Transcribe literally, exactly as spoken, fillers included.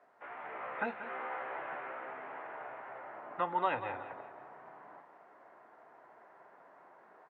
え？なんもないよね。